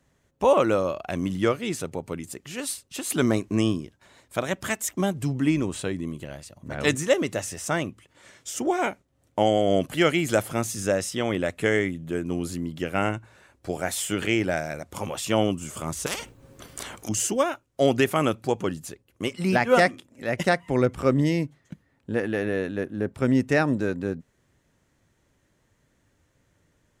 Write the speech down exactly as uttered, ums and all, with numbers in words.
Pas, là, améliorer ce poids politique, juste, juste le maintenir. Il faudrait pratiquement doubler nos seuils d'immigration. Ben oui. Le dilemme est assez simple. Soit on priorise la francisation et l'accueil de nos immigrants pour assurer la, la promotion du français, ou soit on défend notre poids politique. Mais les la, deux... C A Q, la C A Q, pour le premier, le, le, le, le premier terme de... de...